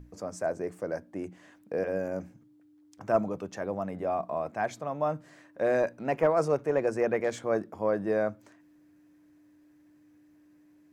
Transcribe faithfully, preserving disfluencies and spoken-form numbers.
nyolcvan százalék feletti ö, támogatottsága van így a, a társadalomban. Ö, nekem az volt tényleg az érdekes, hogy, hogy